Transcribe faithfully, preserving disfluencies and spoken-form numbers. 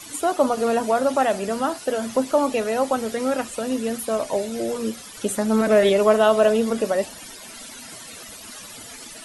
Eso como que me las guardo para mí nomás, pero después como que veo cuando tengo razón y pienso, uy, quizás no me lo debería haber guardado para mí porque parece